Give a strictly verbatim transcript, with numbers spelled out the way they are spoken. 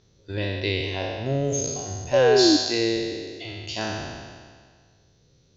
when they had moved on past it in camp.